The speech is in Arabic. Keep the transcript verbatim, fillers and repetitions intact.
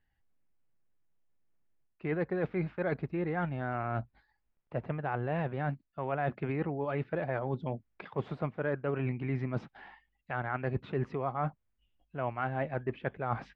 كده كده في فرق كتير يعني، آه، تعتمد على اللاعب. يعني هو لاعب كبير واي فرق هيعوزه، خصوصا فرق الدوري الانجليزي مثلا. يعني عندك تشيلسي واقعه، لو معاه هيأدي بشكل احسن.